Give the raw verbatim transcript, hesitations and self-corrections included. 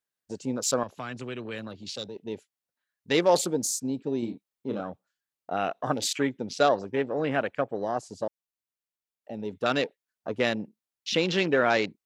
the team that somehow finds a way to win. Like you said, they, they've they've also been sneakily, you know, uh, on a streak themselves. Like they've only had a couple losses, and they've done it again, changing their